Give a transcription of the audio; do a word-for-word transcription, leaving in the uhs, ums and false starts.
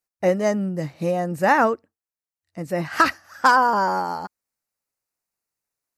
and then the hands out and say, ha ha.